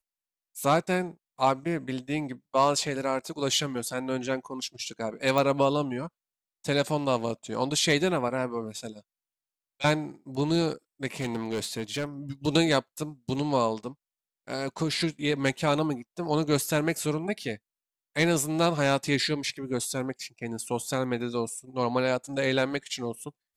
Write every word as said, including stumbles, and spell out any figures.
Zaten abi bildiğin gibi bazı şeylere artık ulaşamıyor. Seninle önceden konuşmuştuk abi. Ev araba alamıyor. Telefon da hava atıyor. Onda şeyde ne var abi o mesela? Ben bunu da kendim göstereceğim. B- Bunu yaptım. Bunu mu aldım? Ee, ko- şu ye- mekana mı gittim? Onu göstermek zorunda ki. En azından hayatı yaşıyormuş gibi göstermek için kendini sosyal medyada olsun. Normal hayatında eğlenmek için olsun.